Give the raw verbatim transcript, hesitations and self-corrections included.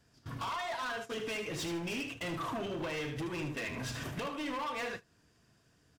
I honestly think it's a unique and cool way of doing things. Don't get me wrong, as